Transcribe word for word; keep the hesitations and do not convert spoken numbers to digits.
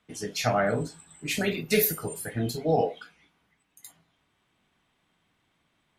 as a child, which made it difficult for him to walk.